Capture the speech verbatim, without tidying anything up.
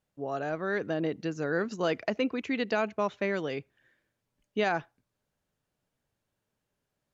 whatever than it deserves. Like, I think we treated dodgeball fairly. Yeah.